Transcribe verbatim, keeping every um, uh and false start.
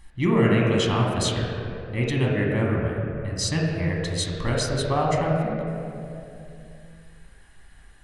You are an English officer, agent of your government, and sent here to suppress this wild traffic?